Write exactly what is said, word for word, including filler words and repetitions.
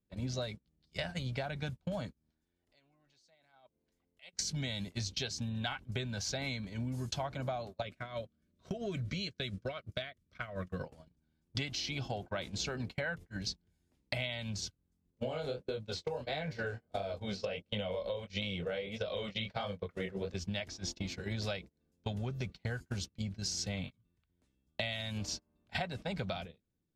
And he's like, yeah, you got a good point. And we were just saying how X-Men is just not been the same. And we were talking about like how cool it would be if they brought back Power Girl and did She-Hulk right and certain characters. And one of the, the, the store manager, uh, who's like, you know, O G, right? He's an O G comic book reader with his Nexus t-shirt. He was like, but would the characters be the same? And I had to think about it.